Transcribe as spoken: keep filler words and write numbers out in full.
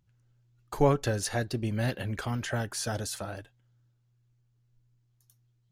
Quotas had to be met and contracts satisfied.